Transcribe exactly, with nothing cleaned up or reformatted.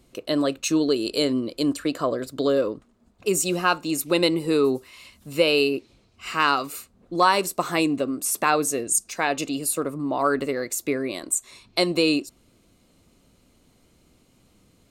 and like Julie in, in Three Colors Blue, is you have these women who they have lives behind them, spouses, tragedy has sort of marred their experience, and they